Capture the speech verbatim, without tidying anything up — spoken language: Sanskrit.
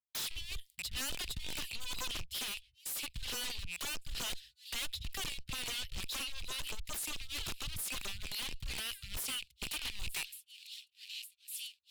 ज्ञानजन्मयोगमध्ये स्थितः युवातः लौकिकरूपेण यज्ञयोगो लोकस्य अपरस्य नियन्त्रणः आसीत् इति मन्यते।